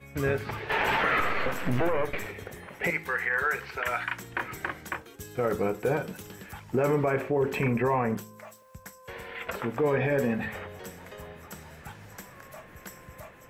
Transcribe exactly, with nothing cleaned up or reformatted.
This book paper here, it's uh sorry about that, eleven by fourteen drawing. So we'll go ahead and